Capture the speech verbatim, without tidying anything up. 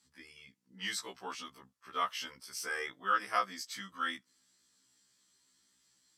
the musical portion of the production to say, we already have these two great